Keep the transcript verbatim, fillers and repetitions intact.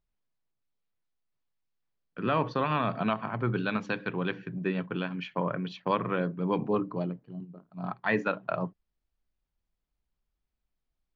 لا هو بصراحة أنا حابب إن أنا أسافر وألف الدنيا كلها، مش حوار مش حوار برج ولا الكلام ده، أنا عايز